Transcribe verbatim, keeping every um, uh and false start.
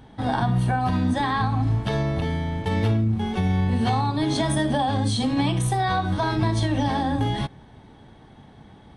Up from down, Yvonne Jezebel, she makes love unnatural.